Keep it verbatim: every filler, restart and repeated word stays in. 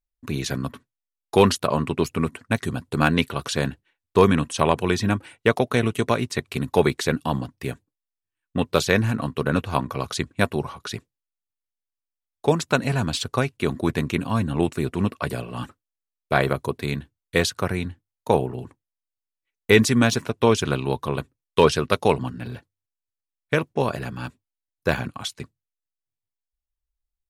piisannut. Konsta on tutustunut näkymättömään Niklakseen, toiminut salapoliisina ja kokeillut jopa itsekin koviksen ammattia. Mutta sen hän on todennut hankalaksi ja turhaksi. Konstan elämässä kaikki on kuitenkin aina lutviutunut ajallaan. Päiväkotiin, eskariin, kouluun. Ensimmäiseltä toiselle luokalle, toiselta kolmannelle. Helppoa elämää tähän asti.